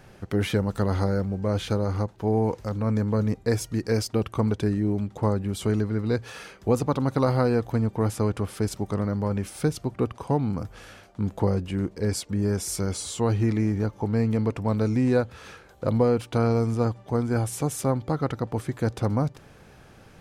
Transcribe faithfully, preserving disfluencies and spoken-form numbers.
Peperushia makala haya mubashara hapo anwani ambayo ni s b s dot com dot a u mkwaju Swahili. Vile vile wazapata makala haya kwenye ukurasa wetu wa Facebook anwani ambayo ni facebook dot com mkwaju S B S Swahili. Yako mengi ambayo tumeandalia ambayo tutaanza kuanzia sasa mpaka tutakapofika tamati.